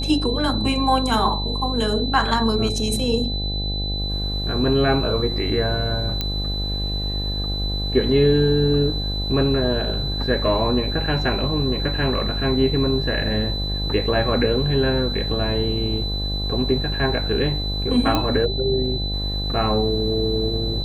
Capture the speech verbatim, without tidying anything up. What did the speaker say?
Thì cũng là quy mô nhỏ, cũng không lớn. Bạn làm ở vị trí gì? À, mình làm ở vị trí uh, kiểu như mình uh, sẽ có những khách hàng sẵn đó không? Những khách hàng đó đặt hàng gì thì mình sẽ viết lại hóa đơn hay là viết lại thông tin khách hàng các thứ ấy, kiểu uh-huh. vào hóa đơn vào